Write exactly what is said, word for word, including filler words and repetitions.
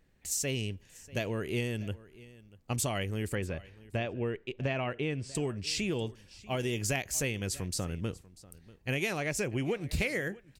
same that were in. I'm sorry, let me rephrase that. That were that are in Sword and Shield are the exact same as from Sun and Moon. And again, like I said, we wouldn't care